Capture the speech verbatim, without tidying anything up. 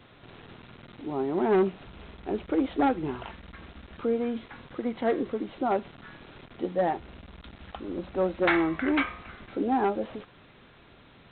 lying around. And it's pretty snug now. Pretty, pretty tight and pretty snug. Did that. And this goes down here. So now this is